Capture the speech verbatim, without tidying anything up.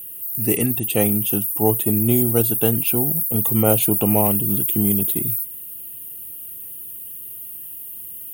The interchange has brought in new residential and commercial demand in the community.